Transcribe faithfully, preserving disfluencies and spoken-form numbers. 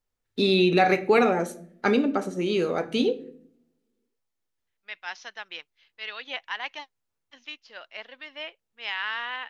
y la recuerdas. A mí me pasa seguido, ¿a ti? Me pasa también. Pero oye, ahora que has dicho R B D, me ha